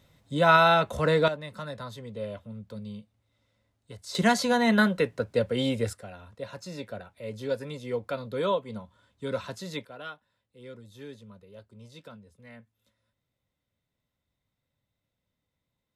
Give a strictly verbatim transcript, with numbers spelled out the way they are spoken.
いやー、これがね、かなり楽しみで、本当に。いや、チラシがね、なんて言ったってやっぱいいですから。で、はちじから、えー、じゅうがつにじゅうよっかの土曜日の夜はちじから、えー、夜じゅうじまで約にじかんですね。